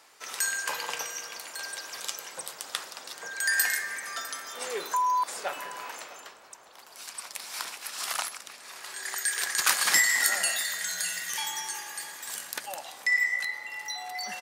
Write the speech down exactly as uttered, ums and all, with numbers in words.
You sucker.